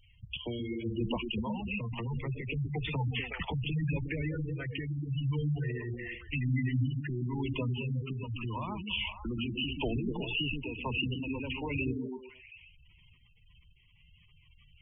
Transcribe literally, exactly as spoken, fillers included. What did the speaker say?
au département, simplement parce que quinze pour cent. Compte tenu de la période dans laquelle nous vivons et, et où il est dit que l'eau est un bien de plus en plus rare, l'objectif pour nous consiste à sensibiliser à la fois les